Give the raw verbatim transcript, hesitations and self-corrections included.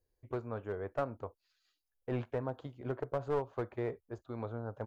y pues no llueve tanto. El tema aquí, lo que pasó fue que estuvimos en una